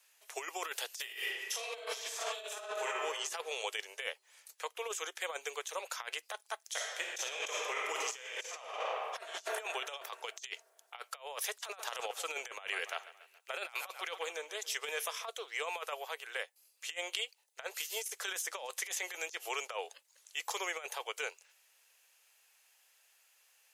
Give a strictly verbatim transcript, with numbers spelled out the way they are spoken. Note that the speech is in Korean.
볼보를 탔지. 천구백구십삼 년산 볼보 이백사십 모델인데 벽돌로 조립해 만든 것처럼 각이 딱딱 잡힌 전형적 볼보 디자인을 한 이십 년 몰다가 바꿨지. 아까워 새 차나 다름없었는데 말이외다. 나는 안 바꾸려고 했는데 주변에서 하도 위험하다고 하길래 비행기? 난 비즈니스 클래스가 어떻게 생겼는지 모른다오. 이코노미만 타거든.